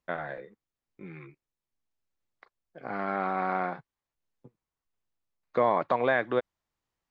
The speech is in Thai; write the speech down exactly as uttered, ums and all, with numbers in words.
ใช่อืมอ่าก็ต้องแลกด้วย